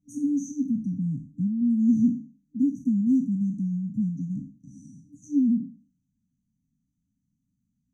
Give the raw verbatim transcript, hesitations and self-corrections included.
珍しいことがあんまりできていないかなという感じがします。